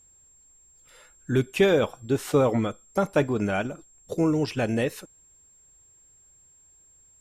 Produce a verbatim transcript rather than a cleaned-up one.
Le chœur, de forme pentagonale, prolonge la nef.